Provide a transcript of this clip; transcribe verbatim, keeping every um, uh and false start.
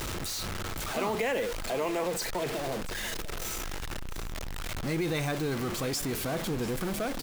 I don't get it. I don't know what's going on. Maybe they had to replace the effect with a different effect?